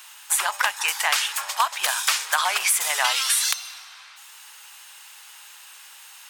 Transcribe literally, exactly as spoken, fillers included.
Yaprak yeter. Papya, daha iyisine layıksın.